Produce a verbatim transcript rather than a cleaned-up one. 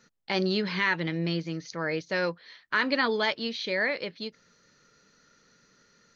and you have an amazing story. So I'm going to let you share it if you